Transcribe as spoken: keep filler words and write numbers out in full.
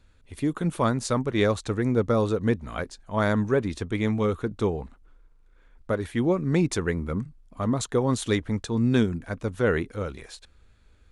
If you can find somebody else to ring the bells at midnight, I am ready to begin work at dawn. But if you want me to ring them, I must go on sleeping till noon at the very earliest."